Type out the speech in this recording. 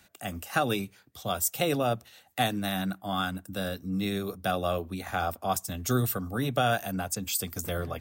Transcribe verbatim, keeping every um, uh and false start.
and Kelly plus Caleb. And then on the new Bella, we have Austin and Drew from Reba. And that's interesting because they're like